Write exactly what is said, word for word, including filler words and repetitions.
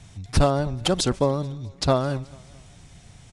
Time jumps are fun. Time.